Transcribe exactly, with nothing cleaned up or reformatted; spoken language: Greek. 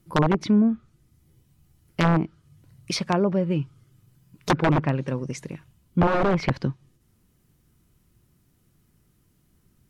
κορίτσι μου, ε, είσαι καλό παιδί και πολύ καλή τραγουδίστρια. Μου αρέσει αυτό.